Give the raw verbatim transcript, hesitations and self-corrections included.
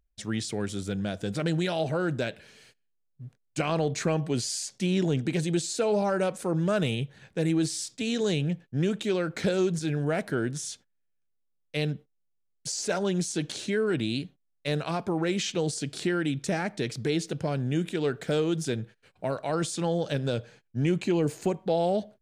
resources and methods. I mean, we all heard that Donald Trump was stealing because he was so hard up for money that he was stealing nuclear codes and records and selling security and operational security tactics based upon nuclear codes and our arsenal and the nuclear football